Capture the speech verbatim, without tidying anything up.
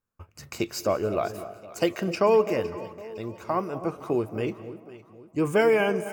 to kickstart your life. Take control again, then come and book a call with me, your very own